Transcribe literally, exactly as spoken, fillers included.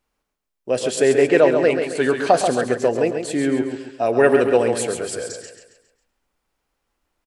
Let's just say they get a link, so your customer gets a link to uh, whatever the billing service is.